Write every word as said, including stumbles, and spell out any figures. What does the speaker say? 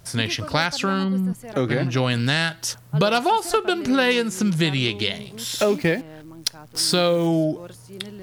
Destination Classroom. Okay. I'm enjoying that. But I've also been playing some video games. Okay. So